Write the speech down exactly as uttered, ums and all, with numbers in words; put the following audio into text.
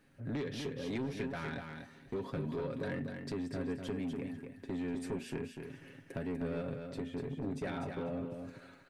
劣势，优势当然有很多，但是这是它的致命点，这就是促使它这个就是物价和